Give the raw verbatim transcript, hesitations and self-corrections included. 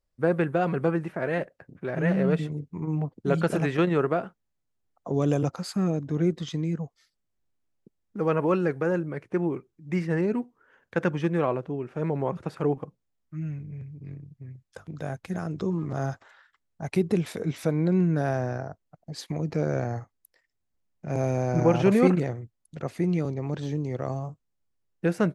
بابل بقى، ما البابل دي في العراق، في العراق يا باشا. مم، لا مميت. كاسا دي انا جونيور بقى. ولا لا كاسا دوريدو جانيرو. لو انا بقول لك بدل ما يكتبوا دي جانيرو كتبوا جونيور على طول، فاهم؟ هم اختصروها. مم، مم، مم. طب ده أكيد عندهم آه، أكيد الف... الفنان آه، اسمه إيه ده؟ نيمار آه جونيور. رافينيا. رافينيا ونيمار جونيور اه. يا اسطى